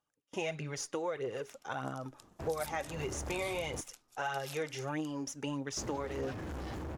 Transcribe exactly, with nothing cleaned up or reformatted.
can be restorative, um, or have you experienced uh, your dreams being restorative